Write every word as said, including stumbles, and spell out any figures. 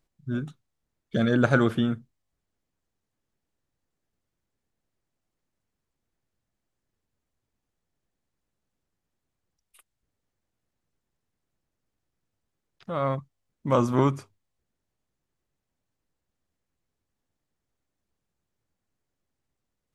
كان ايه اللي حلو فيه؟ اه، مظبوط.